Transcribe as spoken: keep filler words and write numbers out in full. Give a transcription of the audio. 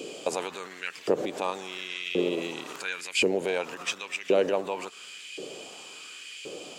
Ja zawiodłem jako kapitan i to ja zawsze mówię, jak mi się dobrze gra, gram dobrze.